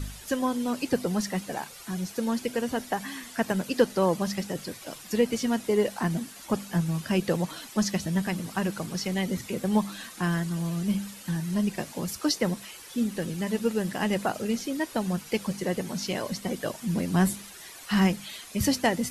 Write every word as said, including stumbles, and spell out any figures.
質問の意図ともしかしたら、あの、質問してくださった方の意図と、もしかしたらちょっとずれてしまっている、あの、こあの回答も、もしかしたら中にもあるかもしれないですけれども、あのね、あの何かこう少しでもヒントになる部分があれば嬉しいなと思って、こちらでもシェアをしたいと思います。はい。えそしたらです